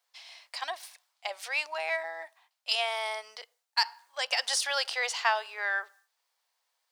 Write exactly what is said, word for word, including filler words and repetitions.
kind of everywhere. And I, like, I'm just really curious how your